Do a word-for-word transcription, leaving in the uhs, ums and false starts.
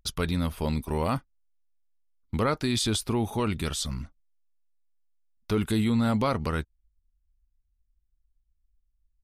господина фон Круа, брата и сестру Хольгерсон. Только юная Барбара